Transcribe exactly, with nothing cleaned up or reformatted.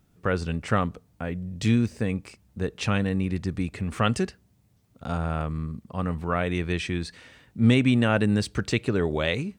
President Trump, I do think that China needed to be confronted um, on a variety of issues. Maybe not in this particular way,